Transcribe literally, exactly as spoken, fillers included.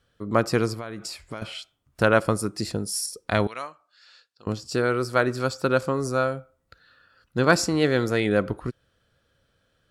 macie rozwalić wasz telefon za tysiąc euro, to możecie rozwalić wasz telefon za... No właśnie nie wiem za ile, bo kur...